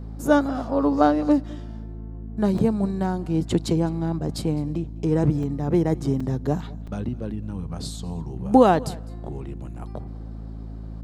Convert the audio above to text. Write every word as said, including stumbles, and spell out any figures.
Zana oluvannyuma naye munnange ekyo kye yaŋŋamba kyendi era byendaba era gyendaga bali balina we basooluba bw'ati gw'oli munaku.